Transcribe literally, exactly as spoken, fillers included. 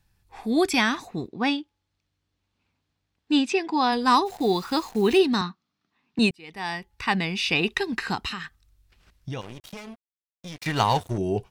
狐假虎威。你见过老虎和狐狸吗？你觉得它们谁更可怕？有一天，一只老虎